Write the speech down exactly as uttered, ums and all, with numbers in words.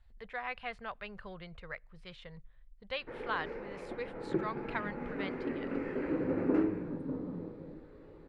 The drag has not been called into requisition. The deep flood with a swift, strong current preventing it.